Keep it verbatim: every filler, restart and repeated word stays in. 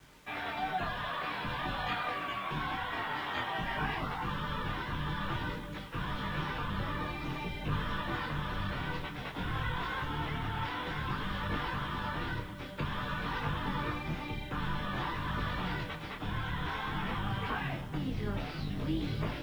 He's so sweet.